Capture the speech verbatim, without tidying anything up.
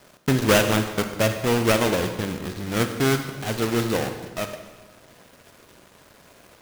His reverence for special revelation is nurtured as a result of